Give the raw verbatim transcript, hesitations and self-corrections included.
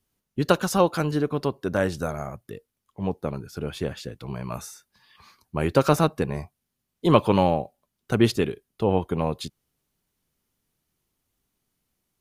豊かさを感じることって大事だなって思ったので、それをシェアしたいと思います。まあ豊かさってね、今この旅してる東北の地